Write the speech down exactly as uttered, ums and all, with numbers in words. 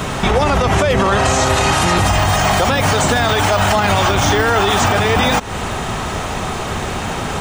One of the favorites to make the Stanley Cup final this year, these Canadians.